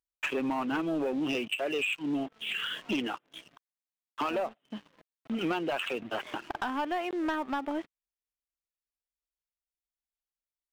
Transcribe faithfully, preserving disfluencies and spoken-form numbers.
خیمانمون و اون هیکلشون و اینا. حالا من در خدمتم. حالا این مباحث